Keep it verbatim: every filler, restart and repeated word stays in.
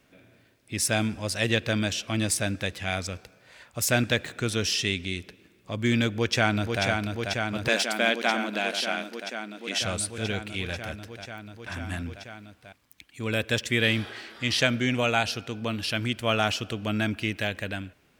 Hiszem az egyetemes anyaszentegyházat, a szentek közösségét, a bűnök bocsánatát, bocsánatát, bocsánatát a test feltámadását bocsánatát, és az bocsánat, örök életet. Amen. Jól lehet, testvéreim, én sem bűnvallásotokban, sem hitvallásotokban nem kételkedem.